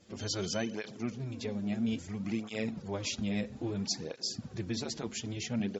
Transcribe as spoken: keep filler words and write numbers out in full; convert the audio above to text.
Profesor Zeigler różnymi działaniami w Lublinie właśnie U M C S. Gdyby został przeniesiony do